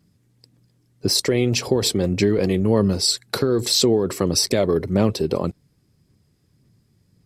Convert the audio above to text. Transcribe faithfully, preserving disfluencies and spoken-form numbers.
The strange horseman drew an enormous, curved sword from a scabbard mounted on